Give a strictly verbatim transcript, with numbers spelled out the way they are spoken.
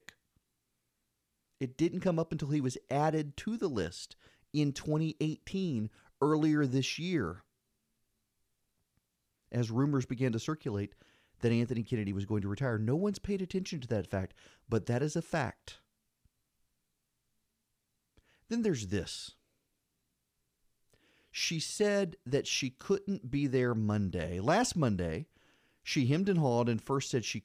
It didn't come up until he was added to the list in twenty eighteen, earlier this year, as rumors began to circulate that Anthony Kennedy was going to retire. No one's paid attention to that fact, but that is a fact. Then there's this. She said that she couldn't be there Monday. Last Monday, she hemmed and hawed and first said she